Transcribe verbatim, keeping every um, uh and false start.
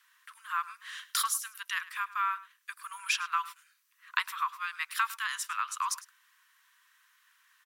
tun haben. Trotzdem wird der Körper ökonomischer laufen. Einfach auch, weil mehr Kraft da ist, weil alles ausge...